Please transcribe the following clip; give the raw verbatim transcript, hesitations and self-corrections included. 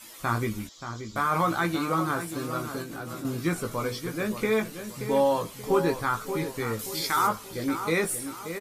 تحویل بگیرید. به هر حال اگه ایران هستین و از اینجا سفارش بدین که با کد تخفیف شب یعنی اس